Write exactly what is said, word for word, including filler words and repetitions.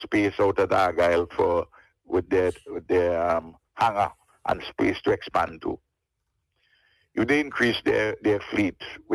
space out at Argyle for with their with their um, hangar and space to expand to. You they increase their, their fleet